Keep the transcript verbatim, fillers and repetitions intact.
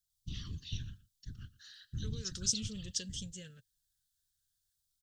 太 OK 了，对吧？如果有读心术，你就真听见了。